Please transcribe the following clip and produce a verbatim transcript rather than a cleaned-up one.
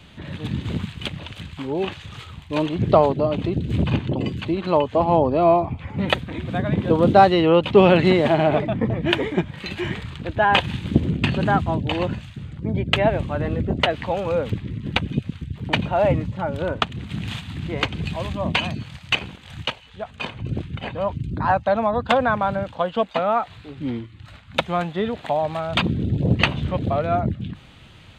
Ủa, con tí tàu đó, tí tổng tí lò to hồ đấy ó. Tụi bên ta chỉ cho tua đi à. Bên ta, bên ta còn của mình chỉ kéo được khỏi đây nó cứ chạy không rồi. Không thấy nó thở rồi. Kìa, áo lúc rồi này. Dạ. Được, cả tới nó mà có khơi nào mà nó khỏi chốt phở á. Ừ. Cho anh chỉ lúc khó mà chốt phở đó.